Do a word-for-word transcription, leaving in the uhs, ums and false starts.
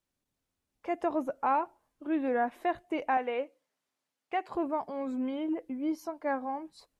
quatorze A rue de la Ferté-Alais, quatre-vingt-onze mille huit cent quarante